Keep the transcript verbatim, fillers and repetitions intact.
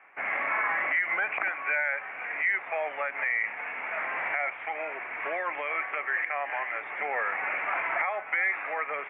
You mentioned that you, Paul Ledney, have sold more loads of your comm on this tour. How big were those